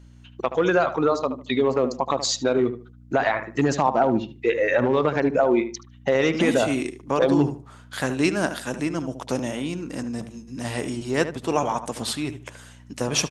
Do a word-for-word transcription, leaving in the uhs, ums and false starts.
فكل ده كل ده اصلا تيجي مثلا تفكر في السيناريو، لا يعني الدنيا صعبه قوي، الموضوع ده غريب قوي، هي ليه كده؟ ماشي فاهمني؟ برضو. خلينا خلينا مقتنعين ان النهائيات بتلعب على التفاصيل. انت يا باشا